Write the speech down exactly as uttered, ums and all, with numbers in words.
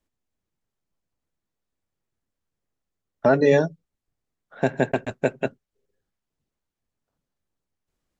Hadi ya.